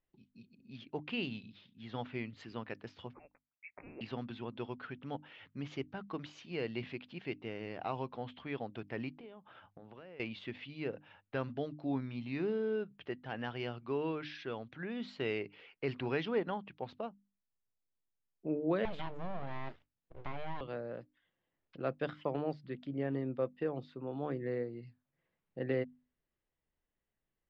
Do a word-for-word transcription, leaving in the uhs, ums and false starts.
i- i- i- ok, ils ils ont fait une saison catastrophique. Ils ont besoin de recrutement, mais c'est pas comme si euh, l'effectif était à reconstruire en totalité, hein. En vrai, il suffit euh, d'un bon coup au milieu, peut-être un arrière gauche en plus, et, et le tour est joué, non? Tu penses pas? Ouais, j'avoue. euh, D'ailleurs, euh, la performance de Kylian Mbappé en ce moment, il est, elle est